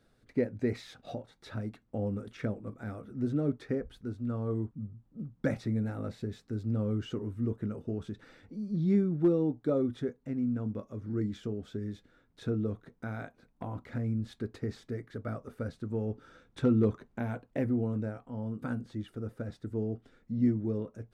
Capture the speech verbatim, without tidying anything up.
to get this hot take on Cheltenham out. There's no tips, there's no betting analysis, there's no sort of looking at horses. You will go to any number of resources to look at arcane statistics about the festival, to look at everyone and their aunt fancies for the festival. You will